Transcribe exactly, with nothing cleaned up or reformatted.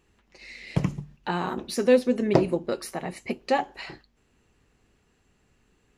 Um, so those were the medieval books that I've picked up.